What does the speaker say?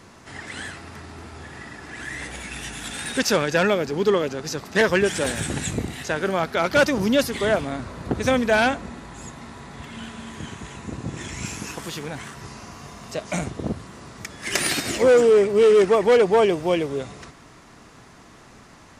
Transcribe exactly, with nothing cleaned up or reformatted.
그쵸? 이제 안 올라가죠. 못 올라가죠. 그쵸? 배가 걸렸죠. 자, 그러면 아까, 아까 같은 운이었을 거야, 아마. 죄송합니다. 바쁘시구나. 자. 왜, 왜, 왜, 왜, 뭐, 뭐 하려고, 뭐 하려고, 뭐 하려고요?